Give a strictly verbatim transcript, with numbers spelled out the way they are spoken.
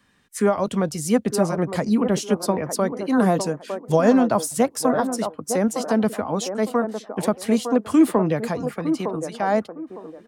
für automatisiert bzw. mit K I-Unterstützung erzeugte Inhalte wollen und auch sechsundachtzig Prozent sich dann dafür aussprechen, eine verpflichtende Prüfung der K I-Qualität und Sicherheit